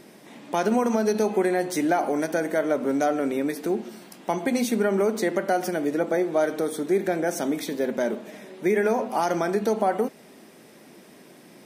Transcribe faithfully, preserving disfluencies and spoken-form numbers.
పదమూడు మందితో కూడిన జిల్లా ఉన్నతాధికారుల బృందాలను నియమిస్తూ పంపిణీ శిబిరంలో చేపట్టాల్సిన విధులపై వారితో సుదీర్ఘంగా సమీక్ష జరిపారు. వీరిలో ఆరు మందితో పాటు